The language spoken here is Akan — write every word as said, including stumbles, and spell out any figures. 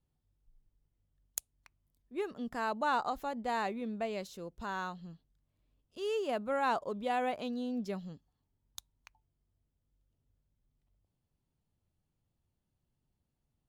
Wim nkaabɔ a ɔfa da a wim bɛyɛ hyew paa ho. Iyi yɛ bere a obiara ani ngye ho.